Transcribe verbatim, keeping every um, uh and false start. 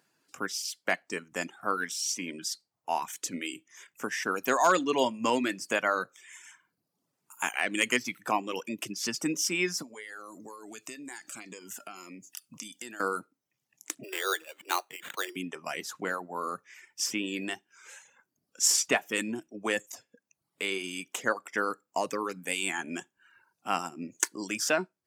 perspective than hers seems off to me, for sure. There are little moments that are, I mean, I guess you could call them little inconsistencies where we're within that kind of um, the inner narrative, not the framing device, where we're seeing Stefan with a character other than um, Lisa.